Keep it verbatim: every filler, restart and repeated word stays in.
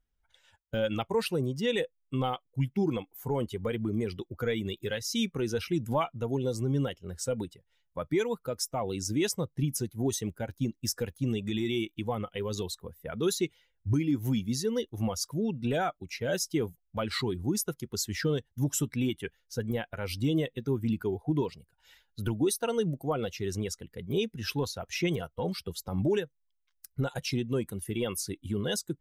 На прошлой неделе на культурном фронте борьбы между Украиной и Россией произошли два довольно знаменательных события. Во-первых, как стало известно, тридцать восемь картин из картинной галереи Ивана Айвазовского в Феодосии были вывезены в Москву для участия в большой выставке, посвященной двухсотлетию со дня рождения этого великого художника. С другой стороны, буквально через несколько дней пришло сообщение о том, что в Стамбуле на очередной конференции ЮНЕСКО